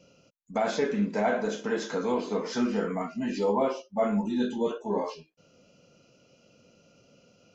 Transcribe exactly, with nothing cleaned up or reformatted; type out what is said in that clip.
Va ser pintat després que dos dels seus germans més joves van morir de tuberculosi.